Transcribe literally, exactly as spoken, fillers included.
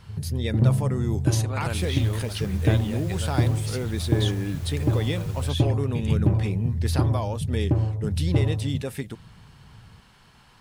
Jamen, der får du jo aktier i Christian Novozymes, øh, hvis øh, tingene går hjem, og så får du nogle, nogle penge. Det samme var også med Lundin Energy, der fik du